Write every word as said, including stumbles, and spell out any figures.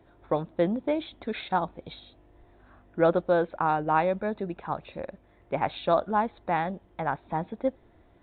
from finfish to shellfish. Rotifers are liable to be cultured. They have short lifespan and are sensitive